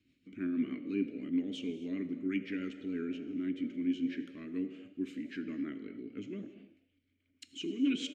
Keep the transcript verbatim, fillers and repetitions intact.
Paramount label. And also a lot of the great jazz players of the nineteen twenties in Chicago were featured on that label as well. So we're going to